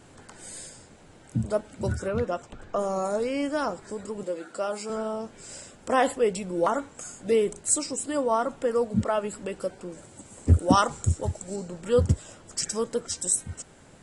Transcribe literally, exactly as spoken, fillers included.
Да, повреме, да. А, и да, какво друго да ви кажа. Правихме един Warp. Не, всъщност не Warp, едно го правихме като Warp, ако го одобрят. В четвъртък ще